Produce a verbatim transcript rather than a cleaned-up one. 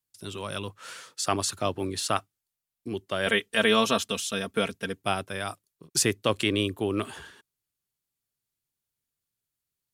suojelu samassa kaupungissa, mutta eri, eri osastossa ja pyöritteli päätä. Ja sitten toki niin kuin